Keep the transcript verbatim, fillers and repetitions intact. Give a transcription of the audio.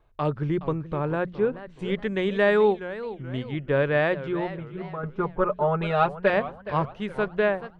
अगली पंगताला च सीट नहीं लैओ। मिगी डर है जे ओह् मिगी मंच उप्पर औने आस्तै आखी सकदा ऐ।